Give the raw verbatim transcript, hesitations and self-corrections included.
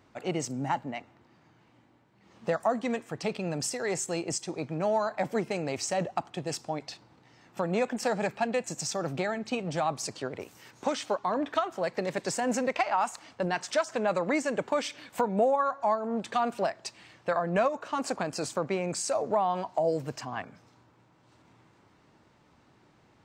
It is maddening. Their argument for taking them seriously is to ignore everything they've said up to this point. For neoconservative pundits, it's a sort of guaranteed job security. Push for armed conflict, and if it descends into chaos, then that's just another reason to push for more armed conflict. There are no consequences for being so wrong all the time.